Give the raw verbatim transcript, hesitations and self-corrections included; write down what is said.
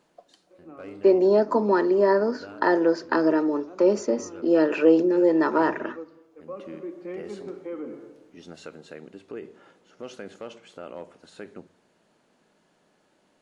Tenía como aliados a los agramonteses y al reino de Navarra. Using a seven segment display. So first things first, we start off with a signal.